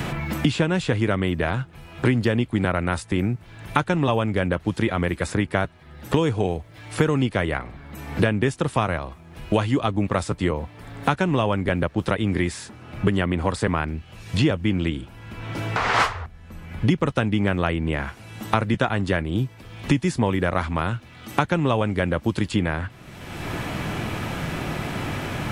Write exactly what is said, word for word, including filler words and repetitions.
Isyana Shahira Meida, Rinjani Kwinara-Nastin, akan melawan ganda putri Amerika Serikat, Chloe Ho, Veronica Yang, dan Dester Farrell, Wahyu Agung Prasetyo, akan melawan ganda putra Inggris, Benjamin Horseman, Jia Bin Lee. Di pertandingan lainnya, Ardita Anjani, Titis Maulida Rahma, akan melawan ganda putri Cina,